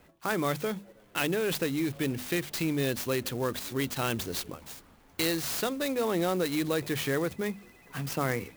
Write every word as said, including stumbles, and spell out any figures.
Hi, Martha. I noticed that you've been fifteen minutes late to work three times this month. Is something going on that you'd like to share with me? I'm sorry.